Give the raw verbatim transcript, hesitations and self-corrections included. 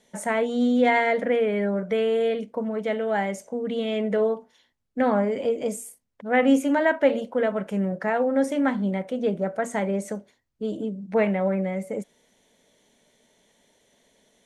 ahí alrededor de él, cómo ella lo va descubriendo. No, e- e- es, rarísima la película porque nunca uno se imagina que llegue a pasar eso. Y, y buena, buena, es, es-